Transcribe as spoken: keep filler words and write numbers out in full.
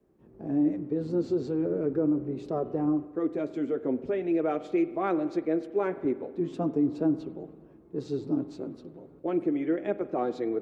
Uh, businesses are, are going to be stopped down. Protesters are complaining about state violence against black people. Do something sensible. This is not sensible. One commuter empathizing with